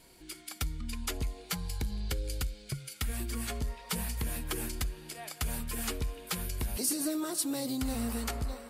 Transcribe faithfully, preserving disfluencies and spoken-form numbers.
This is a match made in heaven.